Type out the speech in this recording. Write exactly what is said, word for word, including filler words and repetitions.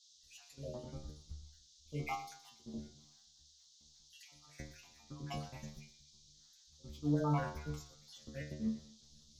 คิดว่า